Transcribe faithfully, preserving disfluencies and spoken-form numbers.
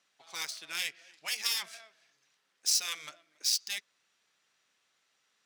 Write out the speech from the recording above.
class today. We have some stick